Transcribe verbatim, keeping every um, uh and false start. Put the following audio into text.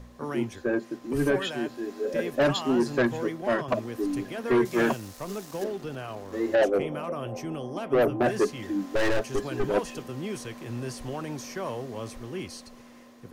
Ranger. Says that the introduction is an absolutely essential part of the Together Again from the Golden Hour, which came out on June eleventh of this year, which is when most of the music in this morning's show was released.